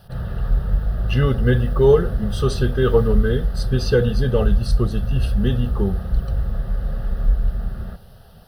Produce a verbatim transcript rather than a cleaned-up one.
Jude Medical, une société renommée spécialisée dans les dispositifs médicaux.